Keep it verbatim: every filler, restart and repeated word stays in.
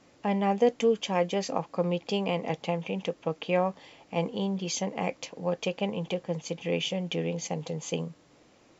Another two charges of committing and attempting to procure an indecent act were taken into consideration during sentencing